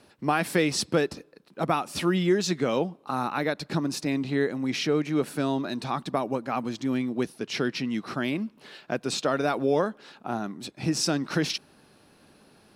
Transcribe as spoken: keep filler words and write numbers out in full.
my face, but about three years ago, uh, I got to come and stand here, and we showed you a film and talked about what God was doing with the church in Ukraine at the start of that war. Um, his son, Christian,